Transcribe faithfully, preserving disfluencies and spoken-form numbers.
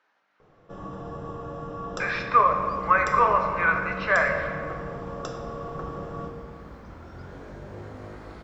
Ты что, мой голос не различаешь?